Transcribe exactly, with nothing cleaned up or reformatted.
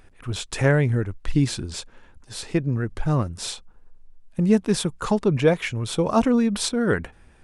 It was tearing her to pieces, this hidden repellence. And yet this occult objection was so utterly absurd.